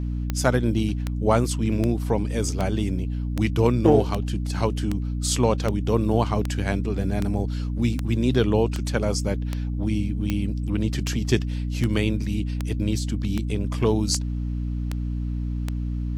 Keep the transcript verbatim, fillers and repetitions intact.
Suddenly, once we move from Ezlaleni, we don't know how to how to slaughter. We don't know how to handle an animal. We we need a law to tell us that we we we need to treat it humanely. It needs to be enclosed.